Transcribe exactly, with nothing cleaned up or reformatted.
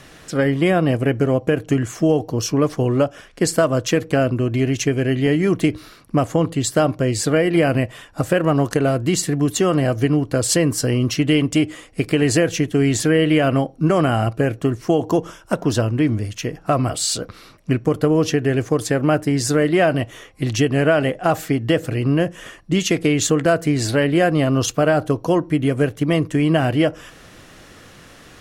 israeliane avrebbero aperto il fuoco sulla folla che stava cercando di ricevere gli aiuti, ma fonti stampa israeliane affermano che la distribuzione è avvenuta senza incidenti e che l'esercito israeliano non ha aperto il fuoco, accusando invece Hamas. Il portavoce delle forze armate israeliane, il generale Afi Defrin, dice che i soldati israeliani hanno sparato colpi di avvertimento in aria